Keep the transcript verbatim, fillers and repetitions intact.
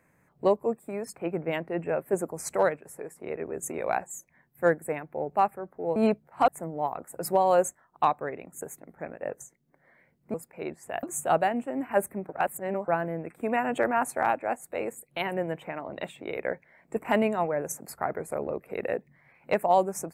Local queues take advantage of physical storage associated with z O S. For example, buffer pool, heap, hubs, and logs, as well as operating system primitives. This page says sub-engine has compressed and run in the queue manager master address space and in the channel initiator, depending on where the subscribers are located. If all the subscribers